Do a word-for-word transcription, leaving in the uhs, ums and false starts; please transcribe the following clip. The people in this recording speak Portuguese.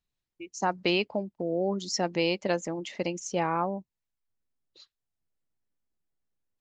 de saber compor, de saber trazer um diferencial.